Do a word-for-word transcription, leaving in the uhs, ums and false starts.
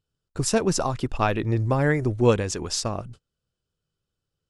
Cosette was occupied in admiring the wood as it was sawed.